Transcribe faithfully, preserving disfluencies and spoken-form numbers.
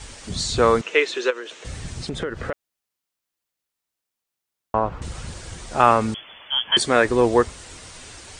So in case there's ever some sort of pressure, uh, um, it's my like little work